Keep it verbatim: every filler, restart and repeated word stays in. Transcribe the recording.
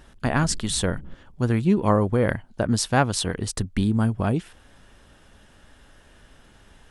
I ask you, sir, whether you are aware that Miss Vavasor is to be my wife?"